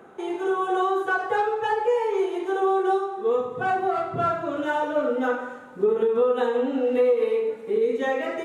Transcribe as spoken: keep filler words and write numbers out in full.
గురువులు సత్యం పలికే ఈ గురువులు గొప్ప గొప్ప గుణాలున్న గురువులన్నీ ఈ జగతి